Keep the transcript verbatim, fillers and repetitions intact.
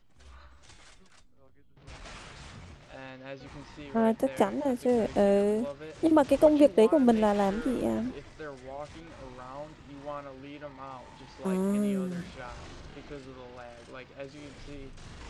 À, chắc chắn là chứ. Ừ. Nhưng mà cái công việc đấy của mình là làm gì em? À.